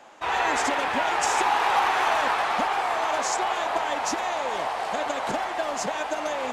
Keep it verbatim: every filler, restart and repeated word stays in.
Fires to the plate, side! Oh, what a slide by Jay! And the Cardinals have the lead.